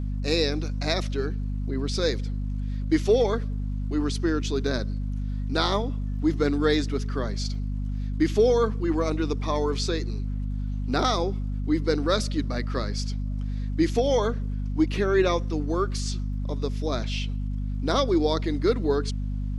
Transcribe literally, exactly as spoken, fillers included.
and after we were saved. Before, we were spiritually dead. Now, we've been raised with Christ. Before, we were under the power of Satan. Now, we've been rescued by Christ. Before, we carried out the works of the flesh. Now we walk in good works